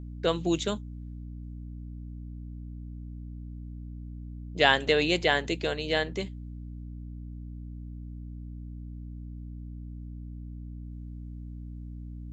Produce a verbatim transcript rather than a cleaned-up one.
तुम पूछो। जानते भैया जानते, क्यों नहीं जानते।